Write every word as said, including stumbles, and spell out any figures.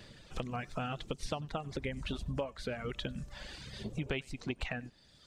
like that, but sometimes the game just bugs out and you basically can't